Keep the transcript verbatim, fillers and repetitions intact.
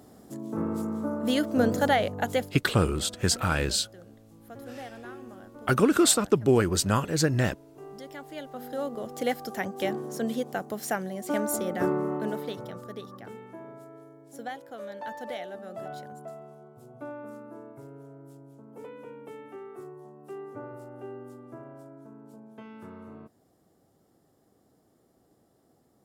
Vi uppmuntrar dig att efter... He closed his eyes. Agolicus thought the boy was not as inept. Du kan få hjälp av frågor till eftertanke som du hittar på församlingens hemsida under fliken predikan. Så välkommen att ta del av vår gudstjänst.